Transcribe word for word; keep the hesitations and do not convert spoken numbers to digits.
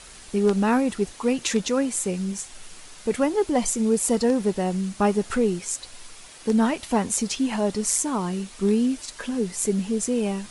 They were married with great rejoicings, but when the blessing was said over them by the priest, the knight fancied he heard a sigh breathed close in his ear.